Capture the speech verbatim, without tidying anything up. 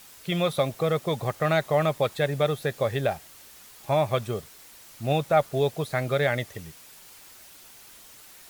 ହାକିମ ଶଙ୍କରକୁ ଘଟଣା କ'ଣ ପଚାରିବାରୁ ସେ କହିଲା, ହଁ ହଜୁର, ମୁଁ ତା ପୁଅକୁ ସାଙ୍ଗରେ ଆଣିଥିଲି ।